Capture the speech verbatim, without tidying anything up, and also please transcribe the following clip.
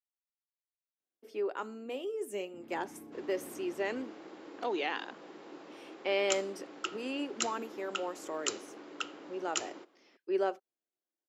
A few amazing guests this season. Oh, yeah. And we want to hear more stories. We love it. We love